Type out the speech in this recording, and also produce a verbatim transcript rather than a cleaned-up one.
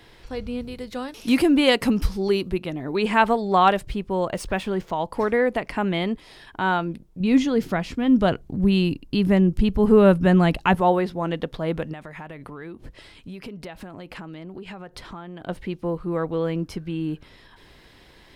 play D and D to join? You can be a complete beginner. We have a lot of people, especially fall quarter, that come in, um, usually freshmen, but we even people who have been like, I've always wanted to play but never had a group. You can definitely come in. We have a ton of people who are willing to be